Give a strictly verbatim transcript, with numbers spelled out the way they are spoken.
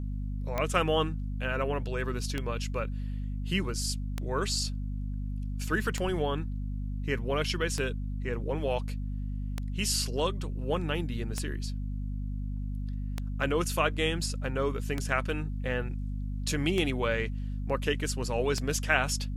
a lot of time on, and I don't want to belabor this too much, but he was worse. three for twenty-one. He had one extra base hit. He had one walk. He slugged one ninety in the series. I know it's five games. I know that things happen, and to me anyway, Markakis was always miscast